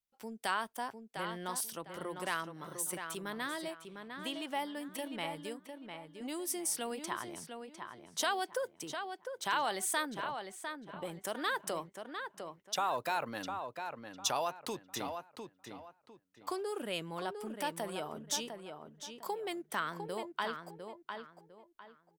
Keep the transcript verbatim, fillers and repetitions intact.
puntata, puntata del nostro del programma, nostro programma settimanale, settimanale di livello intermedio, intermedio News in Slow Italian. Ciao a tutti. Ciao a tutti. Ciao Alessandro. Ciao Alessandro. Bentornato. Bentornato. Ciao Carmen. Ciao Carmen. Ciao a tutti. Ciao a tutti. Condurremo la puntata di oggi commentando alcune